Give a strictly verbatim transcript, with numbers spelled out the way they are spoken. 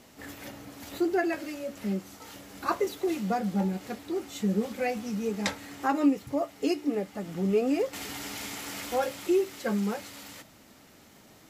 सुंदर लग रही है फ्रेंड्स। आप इसको एक बार बनाकर तो जरूर ट्राई कीजिएगा। अब हम इसको एक मिनट तक भूनेंगे और एक चम्मच